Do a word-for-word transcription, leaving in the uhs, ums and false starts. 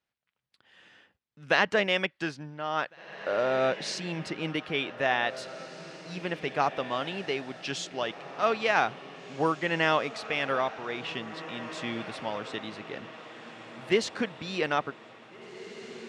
That dynamic does not uh, seem to indicate that even if they got the money, they would just like, oh yeah, we're going to now expand our operations into the smaller cities again. This could be an opportunity.